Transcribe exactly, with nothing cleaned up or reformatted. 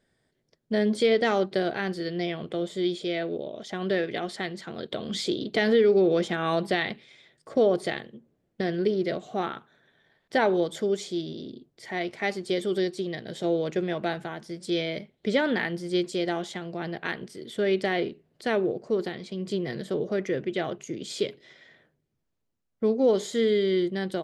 能接到的案子的内容都是一些我相对比较擅长的东西，但是如果我想要再扩展能力的话，在我初期才开始接触这个技能的时候，我就没有办法直接比较难直接接到相关的案子，所以在在我扩展新技能的时候，我会觉得比较局限。如果是那种